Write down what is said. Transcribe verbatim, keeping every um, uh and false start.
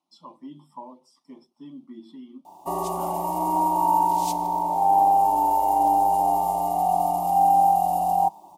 So field faults can still be seen.